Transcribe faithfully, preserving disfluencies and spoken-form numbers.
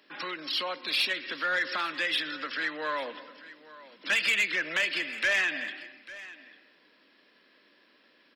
Putin sought to shake the very foundations of the free world, thinking he could make it bend.